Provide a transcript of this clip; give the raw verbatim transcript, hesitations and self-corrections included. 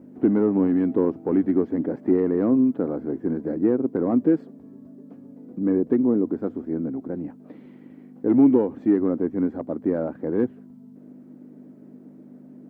Primeros movimientos políticos en Castilla y León tras las elecciones de ayer, pero antes me detengo en lo que está sucediendo en Ucrania. El mundo sigue con atención esa partida de ajedrez.